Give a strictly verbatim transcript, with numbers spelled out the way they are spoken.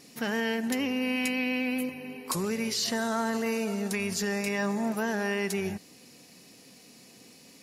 കുരിശാലെ വിജയം വരി